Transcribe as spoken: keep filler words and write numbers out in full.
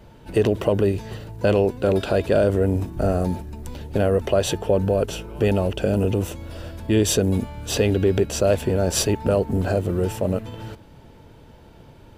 It'll probably, that'll, that'll take over and um, you know, replace the quad bikes, be an alternative use and seem to be a bit safer, you know, seat belt and have a roof on it.